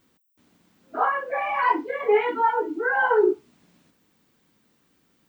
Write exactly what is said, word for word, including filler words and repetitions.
On reaction, hippos fruit!